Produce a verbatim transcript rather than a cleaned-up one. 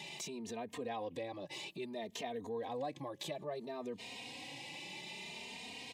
teams, and I'd put Alabama in that category. I like Marquette right now. They're